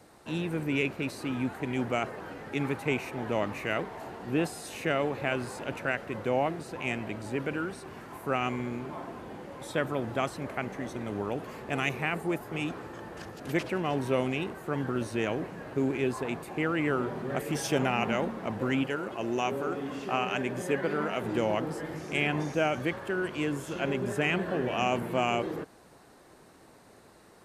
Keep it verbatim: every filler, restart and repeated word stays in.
Eve of the A K C U Canuba Invitational Dog Show. This show has attracted dogs and exhibitors from several dozen countries in the world. And I have with me Victor Malzoni from Brazil, who is a terrier aficionado, a breeder, a lover, uh, an exhibitor of dogs. And uh, Victor is an example of uh,